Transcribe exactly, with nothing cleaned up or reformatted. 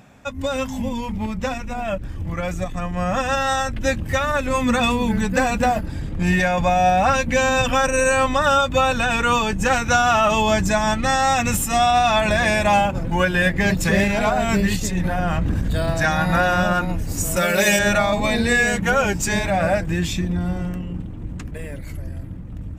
په خوب دادا ورځ حماد کالو مرو دادا یواګ غرما بلرو جدا و جانان سړیرا ولګ چیرا دشنا جانان سړیرا ولګ چیرا دشنا